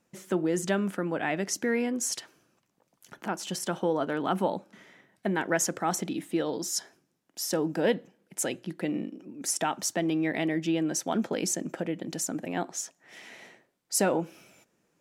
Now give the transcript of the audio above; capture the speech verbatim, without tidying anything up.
the wisdom from what I've experienced, that's just a whole other level. And that reciprocity feels so good. It's like you can stop spending your energy in this one place and put it into something else. So